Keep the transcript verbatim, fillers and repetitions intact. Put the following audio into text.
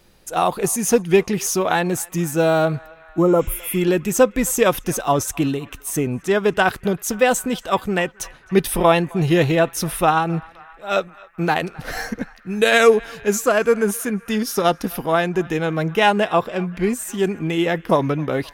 Auch, es ist halt wirklich so eines dieser Urlaubsziele, die so ein bisschen auf das ausgelegt sind. Ja, wir dachten uns, wäre es nicht auch nett, mit Freunden hierher zu fahren? Äh, nein. No, es sei denn, es sind die Sorte Freunde, denen man gerne auch ein bisschen näher kommen möchte.